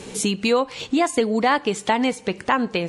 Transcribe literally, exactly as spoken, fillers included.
y asegura que están expectantes